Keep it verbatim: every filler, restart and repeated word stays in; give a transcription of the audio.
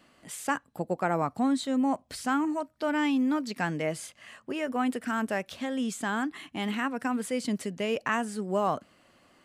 さあ、ここからは今週もプサンホットラインの時間です。We are going to contact Kelly-san and have a conversation today as well.